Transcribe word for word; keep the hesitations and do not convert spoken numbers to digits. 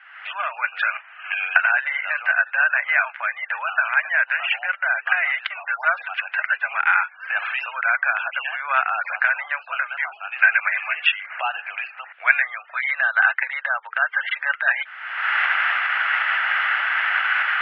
zuwa wancan. Alhali 'yan ta'adda na iya amfani da wannan hanya don shigar da kayayyakin da za su cutar da jama'a. Saboda haka haɗa gwiwa a tsakanin yankunan biyu na da muhimmanci. Wannan yunkuri na la'akari da buƙatar shigar da